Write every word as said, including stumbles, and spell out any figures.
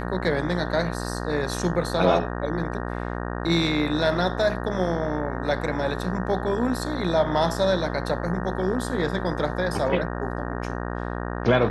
que venden acá es súper eh, salado Salado. realmente. Y la nata es como, la crema de leche es un poco dulce y la masa de la cachapa es un poco dulce y ese contraste de sabores Ok. me gusta mucho. Claro,